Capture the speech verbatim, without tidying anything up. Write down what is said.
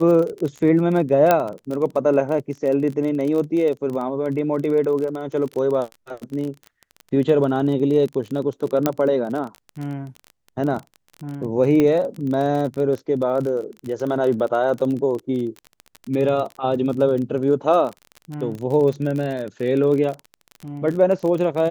उस फील्ड में मैं गया, मेरे को पता लगा कि सैलरी इतनी नहीं होती है, फिर वहां पर मैं डिमोटिवेट हो गया। मैं चलो कोई बात नहीं, फ्यूचर बनाने के लिए कुछ ना कुछ तो करना पड़ेगा ना, है ना। तो वही है, मैं फिर उसके बाद जैसे मैंने अभी बताया तुमको कि मेरा आज मतलब इंटरव्यू था, तो वो उसमें मैं फेल हो गया। बट मैंने सोच रखा है